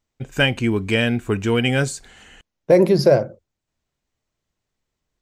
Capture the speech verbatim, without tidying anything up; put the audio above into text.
Thank you again for joining us. Thank you, sir.